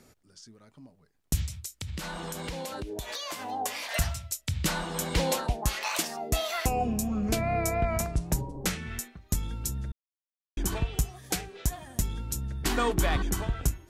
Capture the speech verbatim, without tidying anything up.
Let's see what I come up with. No back.